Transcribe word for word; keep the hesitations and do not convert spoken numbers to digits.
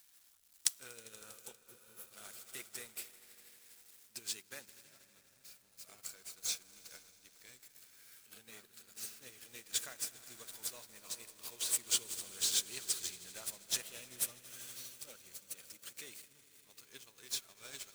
uh, op de vraag, ik denk, dus ik ben. Het aangeeft dat ze niet uit een diep keek. René, nee, René Descartes, die wordt over het algemeen als een van de grootste filosofen van de westerse wereld gezien. En daarvan zeg jij nu van, nou, die heeft niet echt diep gekeken. Want er is wel iets aanwezig